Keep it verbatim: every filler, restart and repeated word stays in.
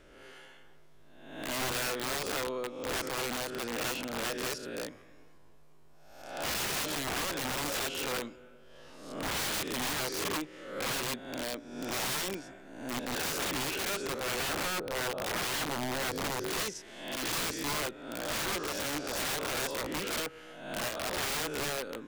And we also go through a nice presentation of that yesterday. Actually, more than one such uh, in New York City, uh, lines, and that's the meters of our airport or around the New York City, and you can see that one hundred percent of the meter uh, has uh,